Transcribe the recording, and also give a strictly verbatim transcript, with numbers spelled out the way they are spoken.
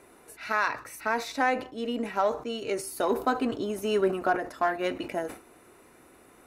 Hacks. Hashtag eating healthy is so fucking easy when you got a Target, because